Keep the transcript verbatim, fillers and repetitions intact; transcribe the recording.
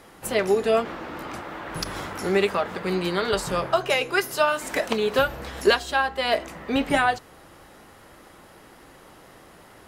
Sei avuto? Non mi ricordo, quindi non lo so. Ok, questo è finito. Lasciate mi piace.